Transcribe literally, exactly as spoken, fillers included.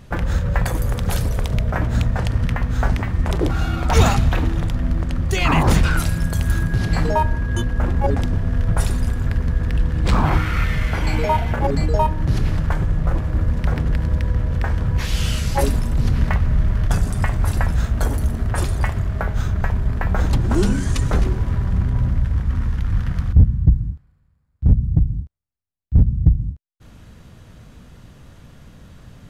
Damn it!